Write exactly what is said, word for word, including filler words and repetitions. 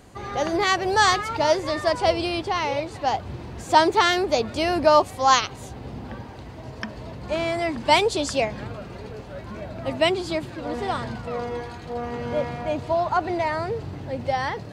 Doesn't happen much because they're such heavy-duty tires, but sometimes they do go flat. And there's benches here. There's benches here for people to sit on. They, they fold up and down like that.